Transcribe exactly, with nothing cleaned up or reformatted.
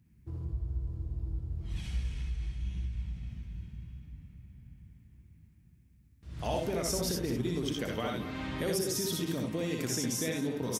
A Operação Setembrino de Carvalho é o exercício de campanha que se insere no processo